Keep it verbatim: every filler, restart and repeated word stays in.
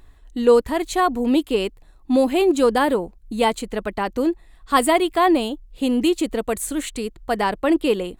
लोथरच्या भूमिकेत मोहेंजोदारो या चित्रपटातून हजारिकाने हिंदी चित्रपटसृष्टीत पदार्पण केले.